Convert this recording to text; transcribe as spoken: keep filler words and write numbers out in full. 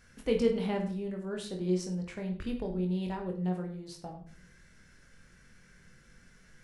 If they didn't have the universities and the trained people we need, I would never use them.